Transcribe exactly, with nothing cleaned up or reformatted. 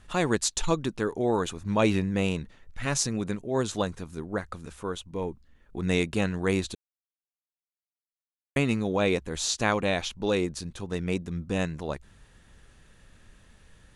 Pirates tugged at their oars with might and main, passing within oar's length of the wreck of the first boat, when they again raised, straining away at their stout ash blades until they made them bend like